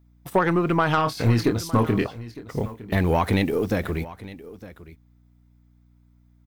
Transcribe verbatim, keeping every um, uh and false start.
before I can move into my house, and he's getting a smoking deal. Cool. And walking into it with equity.